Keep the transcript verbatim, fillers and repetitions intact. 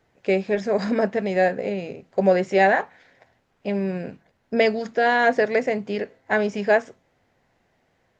que ejerzo maternidad eh, como deseada, em, me gusta hacerle sentir a mis hijas